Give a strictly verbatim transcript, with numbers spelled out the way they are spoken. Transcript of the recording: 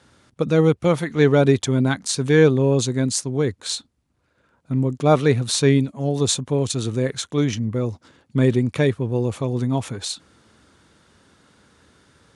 but they were perfectly ready to enact severe laws against the Whigs, and would gladly have seen all the supporters of the Exclusion Bill made incapable of holding office.